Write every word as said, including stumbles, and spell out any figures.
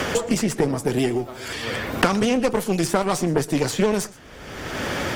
y sistemas de riego. También de profundizar las investigaciones